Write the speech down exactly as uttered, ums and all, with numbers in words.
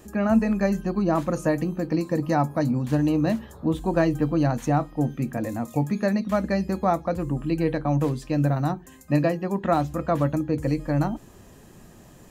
करना। Then guys देखो यहाँ पर सेटिंग पे क्लिक करके आपका यूज़र नेम है उसको गाइस देखो यहाँ से आप कॉपी कर लेना। कॉपी करने के बाद गाइस देखो आपका जो डुप्लीकेट अकाउंट है उसके अंदर आना। देन गाइस देखो ट्रांसफ़र का बटन पे क्लिक करना।